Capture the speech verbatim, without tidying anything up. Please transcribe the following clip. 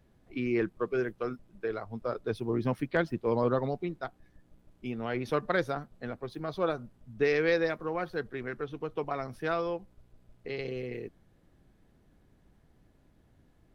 y el propio director de la Junta de Supervisión Fiscal, si todo madura como pinta y no hay sorpresa en las próximas horas, debe de aprobarse el primer presupuesto balanceado eh,